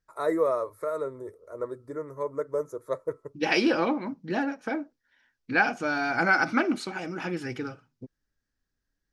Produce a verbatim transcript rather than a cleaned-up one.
ايوه فعلا، انا مديله ان هو بلاك بانثر فعلا. دي حقيقه، اه آه. لا لا فعلا. لا، فانا اتمنى بصراحه يعملوا حاجه زي كده.